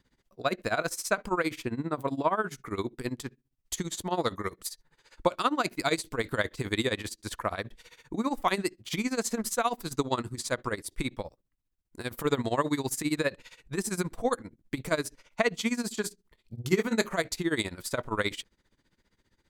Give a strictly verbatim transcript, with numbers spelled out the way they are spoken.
like that, a separation of a large group into two smaller groups. But unlike the icebreaker activity I just described, we will find that Jesus himself is the one who separates people. And furthermore, we will see that this is important because had Jesus just given the criterion of separation,